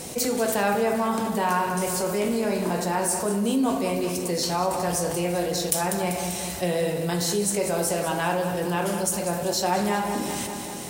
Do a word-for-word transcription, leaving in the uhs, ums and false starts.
Ugotavljamo, da med Slovenijo in Madžarsko ni nobenih težav, kar zadeva reševanje manjšinskega oziroma narodnostnega vprašanja.